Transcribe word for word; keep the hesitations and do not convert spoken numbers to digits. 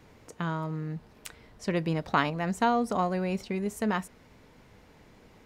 um, sort of been applying themselves all the way through the semester.